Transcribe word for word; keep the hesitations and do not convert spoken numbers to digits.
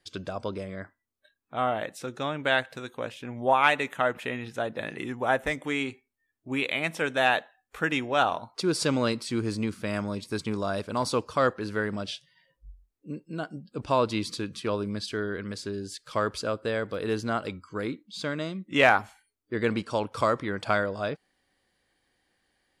Just a doppelganger. All right, so going back to the question, why did Karp change his identity? I think we we answered that pretty well. To assimilate to his new family, to this new life. And also Karp is very much, not apologies to, to all the Mister and Missus Karps out there, but it is not a great surname. Yeah. You're going to be called Karp your entire life.